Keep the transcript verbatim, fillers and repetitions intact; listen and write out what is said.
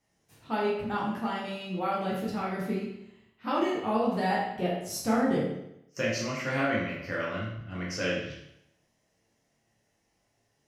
hike, mountain climbing, wildlife photography. How did all of that get started? Thanks so much for having me, Carolyn. I'm excited